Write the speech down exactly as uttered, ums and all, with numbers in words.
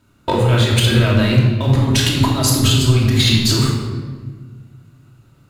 W razie przegranej, oprócz kilkunastu przyzwoitych siwców,